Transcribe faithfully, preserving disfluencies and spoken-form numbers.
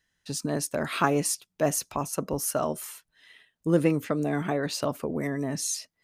consciousness, their highest, best possible self, living from their higher self-awareness.